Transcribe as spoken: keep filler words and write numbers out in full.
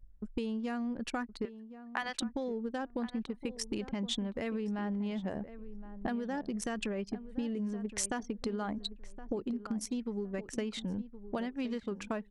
of being young, attractive, and at a ball without wanting to fix the attention of every man near her, and without exaggerated feelings of ecstatic delight or inconceivable vexation when every little trifle